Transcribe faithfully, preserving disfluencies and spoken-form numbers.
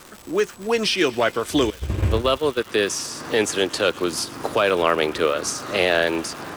with windshield wiper fluid. The level that this incident took was quite alarming to us, and